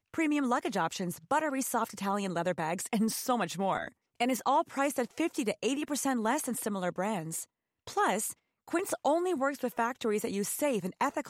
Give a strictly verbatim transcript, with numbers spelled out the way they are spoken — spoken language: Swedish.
premium luggage options, buttery soft Italian leather bags, and so much more. And is all priced at fifty to eighty percent less than similar brands. Plus, Quince only works with factories that use safe and ethical